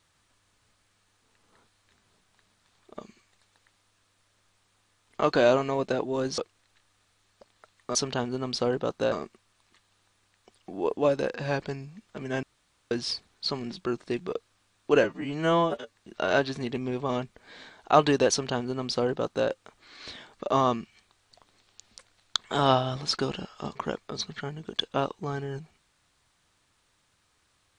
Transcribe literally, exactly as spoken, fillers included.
Um, okay, I don't know what that was. Uh, sometimes, and I'm sorry about that. Um, wh why that happened. I mean, I know it was someone's birthday, but whatever. You know, I, I just need to move on. I'll do that sometimes, and I'm sorry about that. But, um, uh, let's go to. Oh crap! I was trying to go to Outliner.